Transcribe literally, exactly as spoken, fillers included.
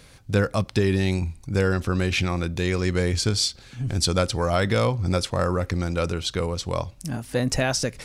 they're updating their information on a daily basis. And so that's where I go, and that's where I recommend others go as well. Uh, fantastic.